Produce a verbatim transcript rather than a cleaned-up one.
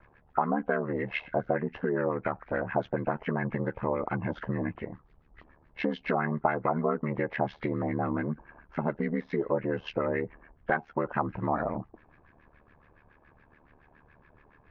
On my reach, a thirty-two-year-old doctor has been documenting the toll on his community. She's joined by One World Media trustee May Noman for her B B C audio story, Death Will Come Tomorrow.